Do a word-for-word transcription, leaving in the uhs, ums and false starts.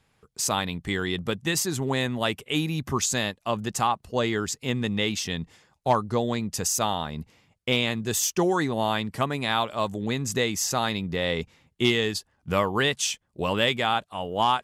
signing period, but this is when like eighty percent of the top players in the nation are going to sign. And the storyline coming out of Wednesday's signing day is the rich, well, they got a lot